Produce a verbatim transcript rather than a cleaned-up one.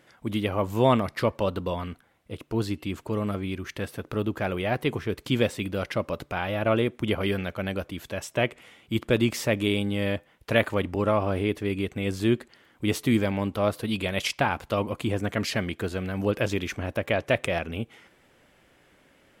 hogy ugye ha van a csapatban egy pozitív koronavírus tesztet produkáló játékos, őt kiveszik, de a csapat pályára lép, ugye ha jönnek a negatív tesztek, itt pedig szegény Trek vagy Bora, ha a hétvégét nézzük, ugye Steven mondta azt, hogy igen, egy stábtag, akihez nekem semmi közöm nem volt, ezért is mehetek el tekerni.